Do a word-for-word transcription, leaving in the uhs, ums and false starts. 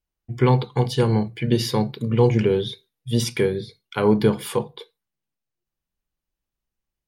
Une plante entièrement pubescente, glanduleuse, visqueuse, à odeur forte.